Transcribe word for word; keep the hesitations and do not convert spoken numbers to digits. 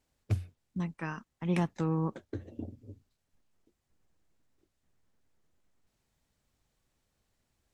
なんか、ありがとう。